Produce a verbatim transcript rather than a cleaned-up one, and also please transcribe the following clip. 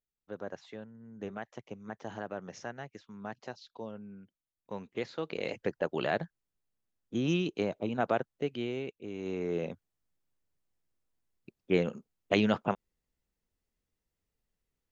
preparación de machas que es machas a la parmesana, que son machas con, con queso, que es espectacular. Y eh, hay una parte que, eh, que hay unos